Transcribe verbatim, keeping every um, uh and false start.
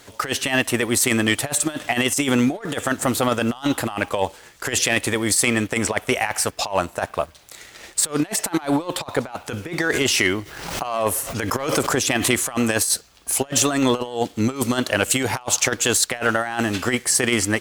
Christianity that we see in the New Testament, and it's even more different from some of the non-canonical Christianity that we've seen in things like the Acts of Paul and Thecla. So next time I will talk about the bigger issue of the growth of Christianity from this fledgling little movement and a few house churches scattered around in Greek cities in the